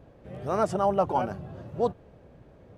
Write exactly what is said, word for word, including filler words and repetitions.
गाना सुनाऊंगा कौन है वो